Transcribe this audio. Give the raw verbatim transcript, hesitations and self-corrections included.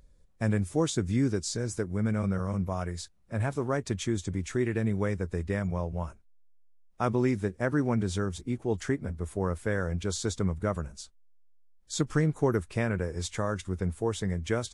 and enforce a view that says that women own their own bodies, and have the right to choose to be treated any way that they damn well want. I believe that everyone deserves equal treatment before a fair and just system of governance. Supreme Court of Canada is charged with enforcing a just,